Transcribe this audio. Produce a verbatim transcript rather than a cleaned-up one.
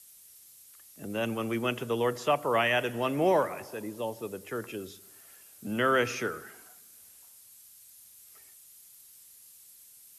And then when we went to the Lord's Supper, I added one more. I said he's also the church's nourisher.